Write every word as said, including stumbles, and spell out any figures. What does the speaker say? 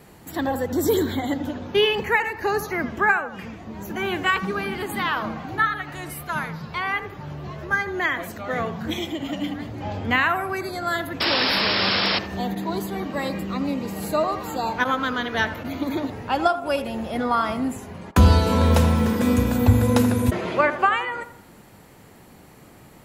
ten dollars at Disneyland. The Incredicoaster broke, so they evacuated us out. Not a good start. And my mask broke. Now we're waiting in line for Toy Story. And if Toy Story breaks, I'm gonna be so upset. I want my money back. I love waiting in lines. We're finally